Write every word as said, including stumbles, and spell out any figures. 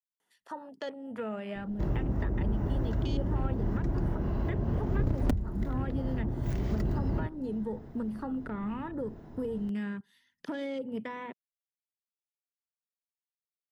thông tin rồi, à, mình đăng tải này kia, này kia thôi, để bắt thúc phẩm đắp thúc mắc về sản phẩm thôi, cho nên là mình không có nhiệm vụ, mình không có được quyền, à, thuê người ta